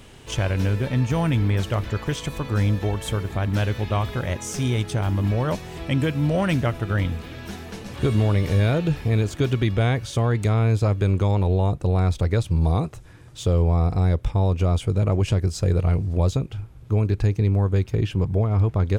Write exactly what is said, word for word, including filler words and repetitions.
Chattanooga, and joining me is Doctor Christopher Green, board-certified medical doctor at C H I Memorial. And good morning, Doctor Green. Good morning, Ed, and it's good to be back. Sorry, guys, I've been gone a lot the last, I guess, month, so uh, I apologize for that. I wish I could say that I wasn't going to take any more vacation, but boy, I hope I get